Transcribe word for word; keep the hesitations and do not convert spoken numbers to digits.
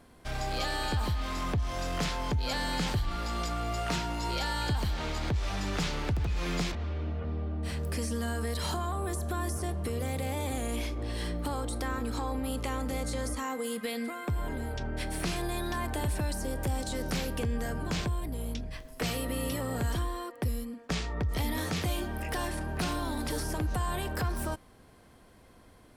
Cause love it whole responsibility. Hold you down, you hold me down, that's just how we've been rolling. Feeling like that first hit that you take in the morning. Baby, you are talking, and I think I've gone till somebody come for